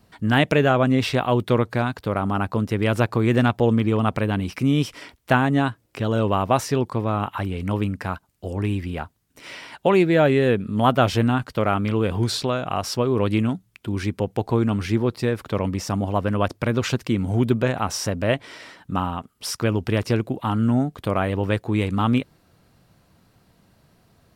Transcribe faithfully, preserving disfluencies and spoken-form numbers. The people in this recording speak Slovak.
Najpredávanejšia autorka, ktorá má na konte viac ako jeden a pol milióna predaných kníh, Táňa Keleová-Vasilková a jej novinka Olivia. Olivia je mladá žena, ktorá miluje husle a svoju rodinu, túži po pokojnom živote, v ktorom by sa mohla venovať predovšetkým hudbe a sebe. Má skvelú priateľku Annu, ktorá je vo veku jej mamy.